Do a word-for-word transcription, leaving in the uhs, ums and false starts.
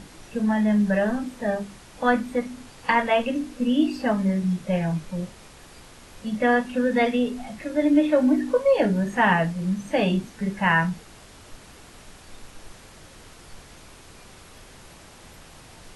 que uma lembrança pode ser alegre e triste ao mesmo tempo. Então aquilo dali, aquilo dali mexeu muito comigo, sabe? Não sei explicar.